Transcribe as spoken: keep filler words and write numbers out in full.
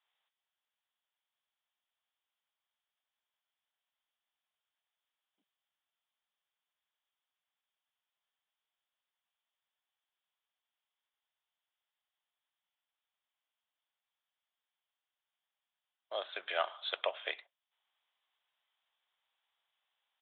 Ah, c'est bien, c'est parfait.